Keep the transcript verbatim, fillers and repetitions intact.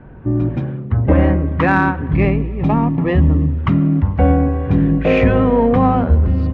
When God gave out rhythm, sure was